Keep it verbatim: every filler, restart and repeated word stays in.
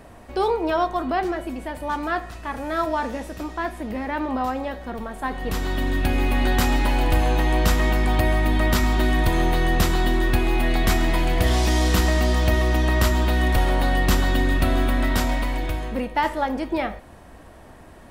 Untung nyawa korban masih bisa selamat karena warga setempat segera membawanya ke rumah sakit. Berita selanjutnya.